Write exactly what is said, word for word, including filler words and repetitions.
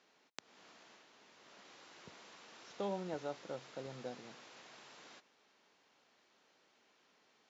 что у меня завтра в календаре